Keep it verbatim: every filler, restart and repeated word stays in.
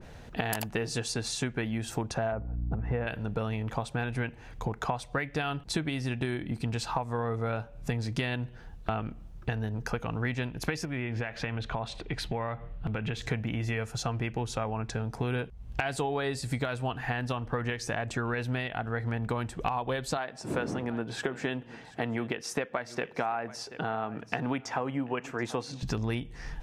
And there's just a super useful tab um, here in the billing and cost management called cost breakdown. Super easy to do. You can just hover over things again um, and then click on region. It's basically the exact same as Cost Explorer, but just could be easier for some people, so I wanted to include it. As always, if you guys want hands-on projects to add to your resume, I'd recommend going to our website. It's the first link in the description, and you'll get step-by-step guides, um, and we tell you which resources to delete